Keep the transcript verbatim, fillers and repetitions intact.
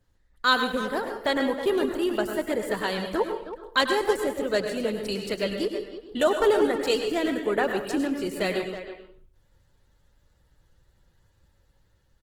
ఆ విధంగా తన ముఖ్యమంత్రి వస్సకర సహాయంతో అజాతశత్రు వజ్జీలను చీల్చగలిగి లోపల ఉన్న చైత్యాలను కూడా విచ్ఛిన్నం చేశాడు.